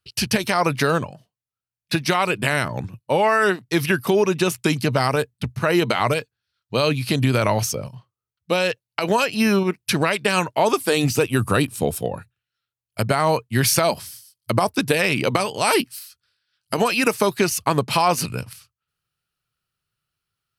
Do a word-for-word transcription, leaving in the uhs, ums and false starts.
to take out a journal, to jot it down. Or if you're cool to just think about it, to pray about it, well, you can do that also. But I want you to write down all the things that you're grateful for about yourself, about the day, about life. I want you to focus on the positive.